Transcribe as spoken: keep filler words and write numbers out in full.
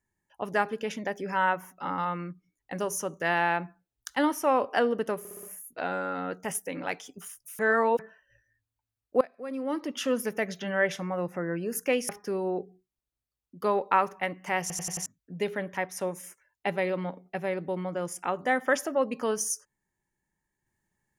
of the application that you have, um, and also the and also a little bit of uh, testing, like thorough. When you want to choose the text generation model for your use case, you have to go out and test different types of available available models out there. First of all, because